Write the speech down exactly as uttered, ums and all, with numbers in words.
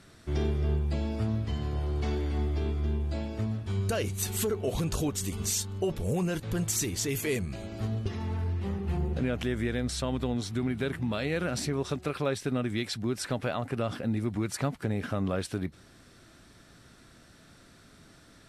Tyd vir oggendgodsdiens op honderd punt ses F M. En die atleef weer eens saam met ons Dominee Dirk Meyer. As jy wil gaan terugluister na die weekse boodskap, by elke dag 'n nuwe boodskap, kan jy gaan luister die